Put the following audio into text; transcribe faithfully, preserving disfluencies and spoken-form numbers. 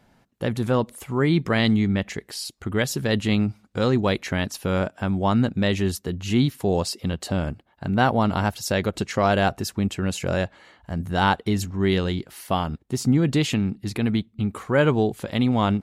They've developed three brand new metrics: progressive edging, early weight transfer, and one that measures the G-force in a turn. And that one, I have to say, I got to try it out this winter in Australia, and that is really fun. This new addition is going to be incredible for anyone